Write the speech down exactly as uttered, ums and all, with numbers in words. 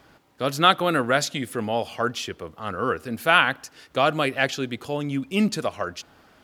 God's not going to rescue you from all hardship on earth. In fact, God might actually be calling you into the hardship.